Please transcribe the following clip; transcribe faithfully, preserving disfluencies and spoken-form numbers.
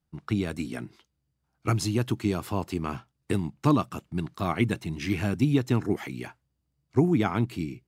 قياديا. رمزيتك يا فاطمة انطلقت من قاعدة جهادية روحية. روي عنك